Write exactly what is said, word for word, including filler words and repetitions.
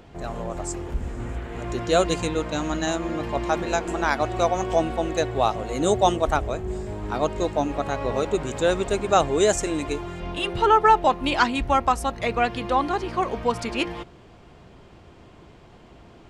তেওঁৰ লগত আছিল তেতিয়াও দেখিলোঁ তেওঁ মানে কথাবিলাক মানে আগতকৈ অকণমান কম কমকৈ কোৱা হ'ল এনেও কম কথা কয় আগতকৈ কম কথা কয় হয়তো ভিতৰে ভিতৰে কিবা হৈ আছিল নেকি ইম্ফলৰ পৰা পত্নী আহি পোৱাৰ পাছত এগৰাকী দণ্ডাধীশৰ উপস্থিতিত